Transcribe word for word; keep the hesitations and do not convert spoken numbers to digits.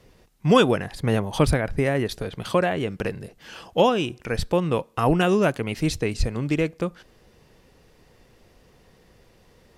Muy buenas, me llamo José García y esto es Mejora y Emprende. Hoy respondo a una duda que me hicisteis en un directo